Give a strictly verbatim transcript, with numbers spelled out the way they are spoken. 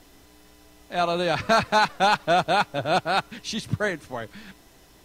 Hallelujah. She's praying for you.